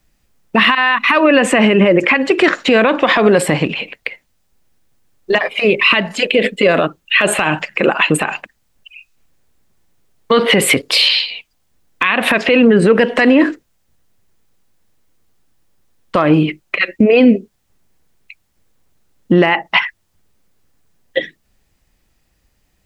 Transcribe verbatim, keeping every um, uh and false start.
هحاول اسهلها لك، هديك اختيارات واحاول اسهلها لك. لا، في هديك اختيارات، هساعدك، لا هساعدك. بص يا ستي، عارفة فيلم الزوجة التانية؟ طيب كانت مين؟ لا.